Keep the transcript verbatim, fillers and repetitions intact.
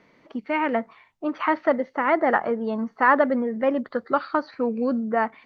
فعلا. انت حاسة بالسعادة؟ لا، يعني السعادة بالنسبة لي بتتلخص في وجود